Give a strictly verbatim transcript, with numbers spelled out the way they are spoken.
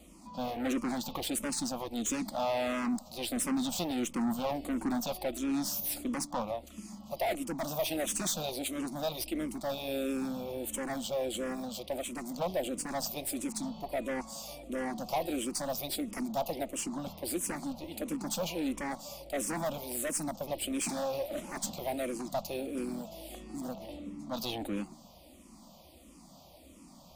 może pojechać tylko szesnaście zawodniczek, a zresztą same dziewczyny już to mówią, konkurencja w kadrze jest chyba spora. No tak, i to bardzo właśnie nas cieszy, żeśmy rozmawiali z Kimem tutaj e, wczoraj, że, że, że to właśnie tak wygląda, że coraz więcej dziewczyn puka do, do, do kadry, że coraz więcej kandydatek na poszczególnych pozycjach i, i to tylko cieszy i to, ta zdrowa rywalizacja na pewno przyniesie oczekiwane rezultaty. E, bardzo dziękuję.